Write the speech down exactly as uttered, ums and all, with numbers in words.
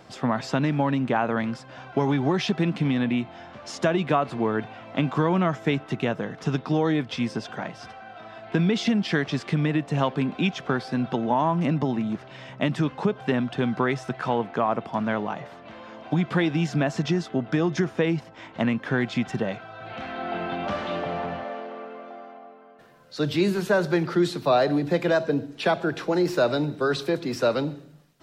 from our Sunday morning gatherings, where we worship in community, study God's Word, and grow in our faith together to the glory of Jesus Christ. The Mission Church is committed to helping each person belong and believe, and to equip them to embrace the call of God upon their life. We pray these messages will build your faith and encourage you today. So Jesus has been crucified. We pick it up in chapter twenty-seven, verse fifty-seven.